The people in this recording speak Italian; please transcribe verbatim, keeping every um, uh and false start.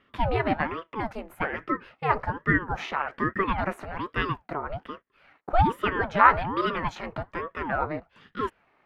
che mi avevano ipnotizzato e anche un po' angosciato con le loro sonorità elettroniche. Qui siamo già nel millenovecentottantanove.